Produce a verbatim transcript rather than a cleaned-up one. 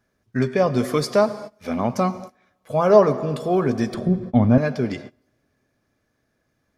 Le père de Fausta, Valentin, prend alors le contrôle des troupes en Anatolie.